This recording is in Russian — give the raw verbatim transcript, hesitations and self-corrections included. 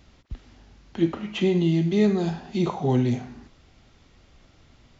приключения бена и холли